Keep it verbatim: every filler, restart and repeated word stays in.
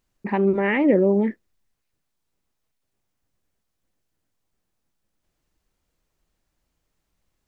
Thanh Mái rồi luôn á.